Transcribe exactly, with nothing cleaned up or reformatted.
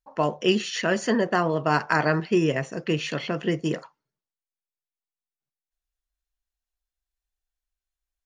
bobl eisoes yn y ddalfa ar amheuaeth o geisio llofruddio.